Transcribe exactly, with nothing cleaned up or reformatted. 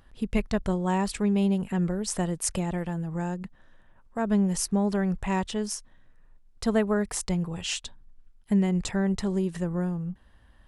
He picked up the last remaining embers that had scattered on the rug, rubbing the smoldering patches till they were extinguished, and then turned to leave the room.